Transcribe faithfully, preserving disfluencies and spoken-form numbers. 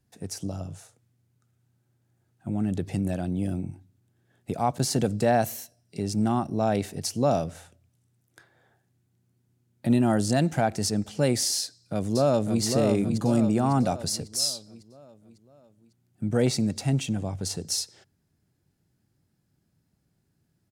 it's love. I wanted to pin that on Jung. The opposite of death is not life, it's love. And in our Zen practice, in place of love, we say going beyond opposites, embracing the tension of opposites.